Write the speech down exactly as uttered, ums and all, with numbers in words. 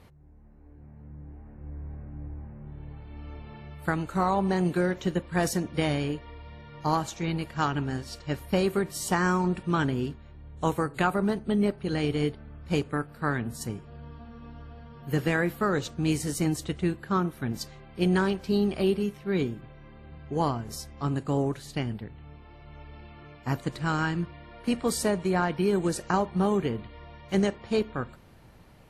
From Carl Menger to the present day, Austrian economists have favored sound money over government-manipulated paper currency. The very first Mises Institute conference in nineteen eighty-three was on the gold standard. At the time, people said the idea was outmoded and that paper